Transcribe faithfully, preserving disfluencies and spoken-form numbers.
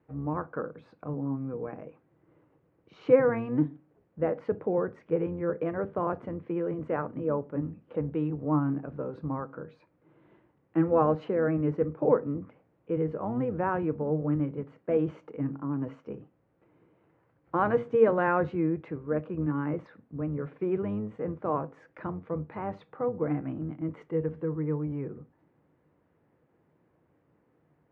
markers along the way. Sharing mm-hmm. that supports getting your inner thoughts and feelings out in the open can be one of those markers. And while sharing is important, it is only valuable when it is based in honesty. Honesty allows you to recognize when your feelings and thoughts come from past programming instead of the real you.